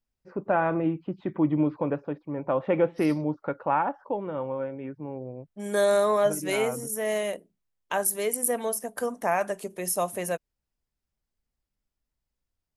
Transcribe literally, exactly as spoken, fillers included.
Escutar meio que tipo de música quando é só instrumental? Chega a ser música clássica ou não? Ou é mesmo Não, às variado? vezes é, às vezes é música cantada que o pessoal fez